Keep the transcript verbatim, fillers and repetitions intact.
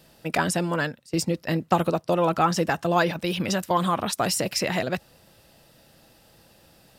mikään semmoinen, siis nyt en tarkoita todellakaan sitä, että laihat ihmiset vaan harrastaisi seksiä helvet.